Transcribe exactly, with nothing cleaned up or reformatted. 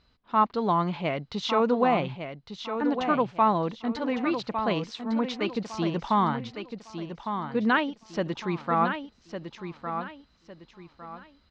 hopped along ahead to show the way, and the turtle followed until they reached a place from which they could see the pond. "Good night," said the tree frog.